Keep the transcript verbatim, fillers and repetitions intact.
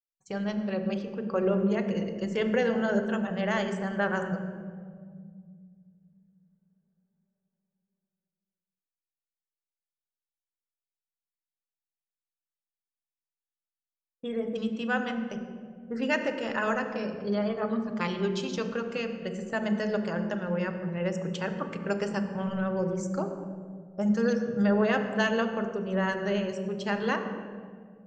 entre México y Colombia, que, que siempre de una u otra manera ahí se anda dando. Y definitivamente. Y fíjate que ahora que, que ya llegamos a Caliuchis, yo creo que precisamente es lo que ahorita me voy a poner a escuchar porque creo que sacó un nuevo disco. Entonces me voy a dar la oportunidad de escucharla